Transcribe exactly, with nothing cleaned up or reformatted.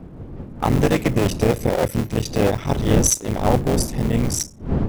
Andere Gedichte veröffentlichte Harries im August Hennings